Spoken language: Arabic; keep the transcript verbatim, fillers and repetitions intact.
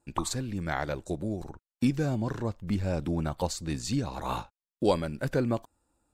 تسلم على القبور إذا مرت بها دون قصد الزيارة. ومن أتى المقام